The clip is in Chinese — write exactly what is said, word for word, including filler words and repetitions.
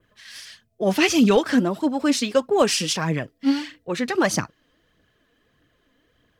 我发现有可能会不会是一个过失杀人。嗯，我是这么想，